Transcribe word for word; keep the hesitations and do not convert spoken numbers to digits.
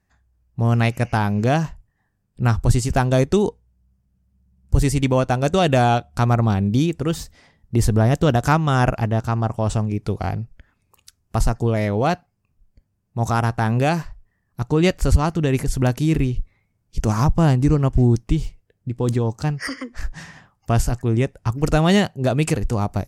mau naik ke tangga. Nah posisi tangga itu, posisi di bawah tangga tuh ada kamar mandi, terus di sebelahnya tuh ada kamar, ada kamar kosong gitu kan. Pas aku lewat mau ke arah tangga, aku lihat sesuatu dari sebelah kiri. Itu apa anjir, warna putih di pojokan. Pas aku lihat, aku pertamanya nggak mikir itu apa.